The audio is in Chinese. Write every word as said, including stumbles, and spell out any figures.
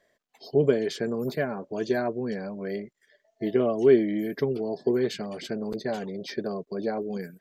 湖北神农架国家公园为一个位于中国湖北省神农架林区的国家公园。